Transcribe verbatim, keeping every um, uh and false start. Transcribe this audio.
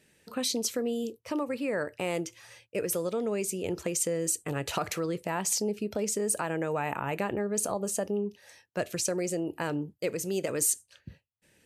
questions for me, come over here. And it was a little noisy in places, and I talked really fast in a few places. I don't know why I got nervous all of a sudden, but for some reason, um, it was me that was